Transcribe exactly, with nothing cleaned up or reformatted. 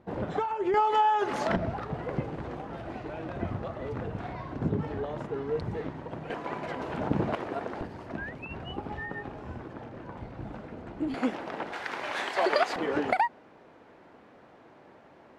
Go humans! Uh-oh. Somebody lost their rhythm. It's almost scary.